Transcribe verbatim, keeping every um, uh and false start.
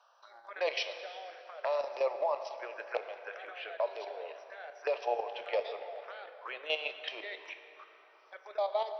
nation, and there once will determine the future of the world. Therefore, together, we need to